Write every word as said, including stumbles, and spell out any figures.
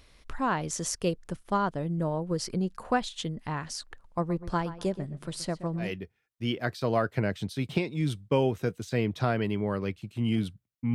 Prize escaped the father, nor was any question asked or reply given for several minutes. The X L R connection. So you can't use both at the same time anymore. Like you can use